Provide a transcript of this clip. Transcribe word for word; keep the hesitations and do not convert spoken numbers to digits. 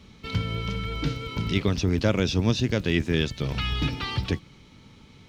Y con su guitarra y su música te dice esto.